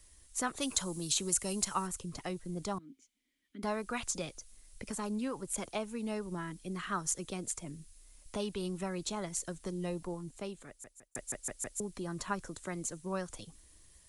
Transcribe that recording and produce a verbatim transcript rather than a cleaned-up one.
Something told me she was going to ask him to open the dance, and I regretted it because I knew it would set every nobleman in the house against him, they being very jealous of the low-born favourites, called the untitled friends of royalty.